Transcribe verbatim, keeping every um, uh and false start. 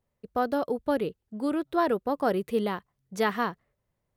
ବିପଦ ଉପରେ ଗୁରୁତ୍ୱାରୋପ କରିଥିଲା, ଯାହା